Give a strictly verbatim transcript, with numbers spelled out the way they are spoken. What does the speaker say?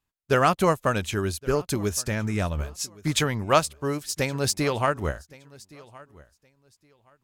Their outdoor furniture is built to withstand the elements, featuring rust-proof stainless steel hardware.